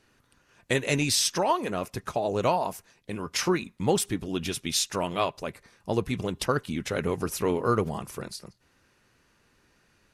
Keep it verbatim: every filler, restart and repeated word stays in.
And and he's strong enough to call it off and retreat. Most people would just be strung up, like all the people in Turkey who tried to overthrow Erdogan, for instance.